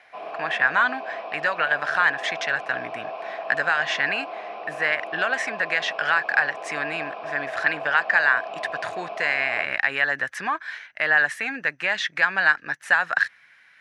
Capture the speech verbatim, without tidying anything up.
כמו שאמרנו, לדאוג לרווחה הנפשית של התלמידים. הדבר השני זה לא לשים דגש רק על ציונים ומבחנים ורק על ההתפתחות אה, הילד עצמו, אלא לשים דגש גם על המצב